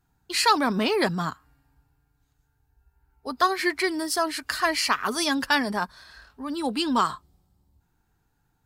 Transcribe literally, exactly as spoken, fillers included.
你上边没人吗？我当时真的像是看傻子一样看着他，我说你有病吧？